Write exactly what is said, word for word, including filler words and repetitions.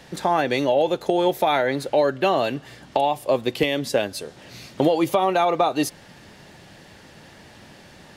timing, all the coil firings are done off of the cam sensor. And what we found out about this